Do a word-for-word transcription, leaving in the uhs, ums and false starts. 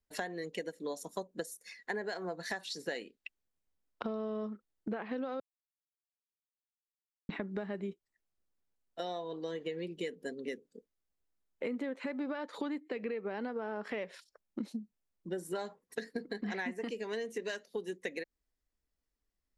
فنن كده في الوصفات، بس انا بقى ما بخافش زيك. اه، ده حلو قوي، بحبها دي. اه والله جميل جدا جدا. انت بتحبي بقى تخوضي التجربة، انا بخاف. بالظبط. انا عايزاكي كمان انت بقى تخوضي التجربة.